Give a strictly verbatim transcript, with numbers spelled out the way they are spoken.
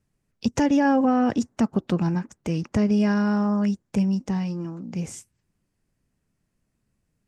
イタリアは行ったことがなくて、イタリア行ってみたいのです。